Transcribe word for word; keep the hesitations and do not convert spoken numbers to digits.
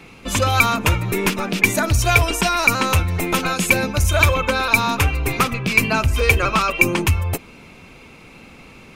Samsra usa ana samsra wada mami kina fe na mabu